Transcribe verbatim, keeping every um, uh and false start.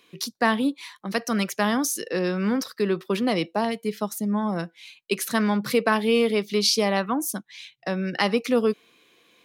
Quitte Paris, en fait, ton expérience euh, montre que le projet n'avait pas été forcément euh, extrêmement préparé, réfléchi à l'avance. Euh, avec le recul,